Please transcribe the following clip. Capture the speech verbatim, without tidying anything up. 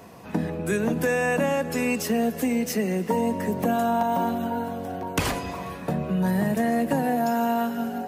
दिल तेरे पीछे पीछे देखता मैं रह गया।